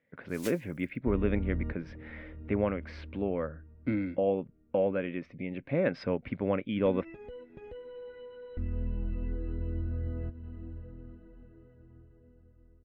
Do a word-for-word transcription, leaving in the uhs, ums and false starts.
because they live here, but you have people who are living here because they want to explore mm. all all that it is to be in Japan. So people want to eat all the